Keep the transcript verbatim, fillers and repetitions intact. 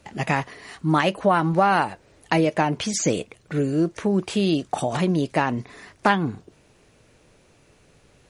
นะคะหมายความว่าอัยการพิเศษหรือผู้ที่ขอให้มีการตั้ง